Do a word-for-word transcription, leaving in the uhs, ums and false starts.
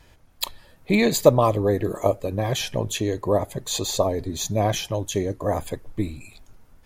He is the moderator of the National Geographic Society's National Geographic Bee.